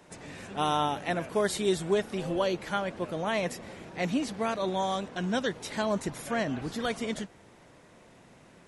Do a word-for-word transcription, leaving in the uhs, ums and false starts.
Uh, and, of course, he is with the Hawaii Comic Book Alliance, and he's brought along another talented friend. Would you like to introduce